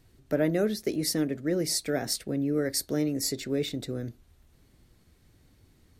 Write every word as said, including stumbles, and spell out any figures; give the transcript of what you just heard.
but I noticed that you sounded really stressed when you were explaining the situation to him.